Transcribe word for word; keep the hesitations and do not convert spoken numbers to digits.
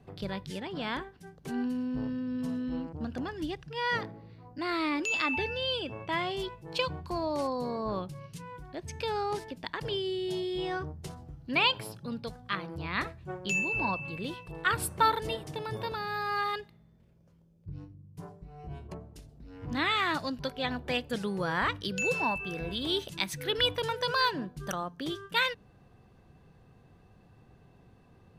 Kira-kira ya, hmm, teman-teman lihat nggak? Nah, ini ada nih Thai Choco. Let's go, kita ambil. Next, untuk A-nya, Ibu mau pilih Astor nih teman-teman. Nah, untuk yang T kedua, Ibu mau pilih es krim nih teman-teman, Tropicana.